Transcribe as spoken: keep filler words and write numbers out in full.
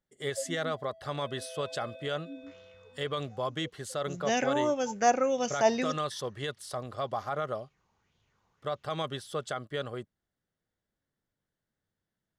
ଏସିଆର ପ୍ରଥମ ବିଶ୍ୱ ଚାମ୍ପିୟନ ଏବଂ ବବି ଫିସରଙ୍କ ପରି ପ୍ରାକ୍ତନ ସୋଭିଏତ ସଂଘ ବାହାରର ପ୍ରଥମ ବିଶ୍ୱ ଚାମ୍ପିୟନ ହୋଇ